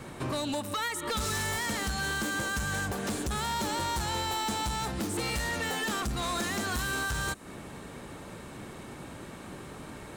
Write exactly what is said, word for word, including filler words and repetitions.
Como faz com ela? Oh, oh, oh, se é melhor com ela.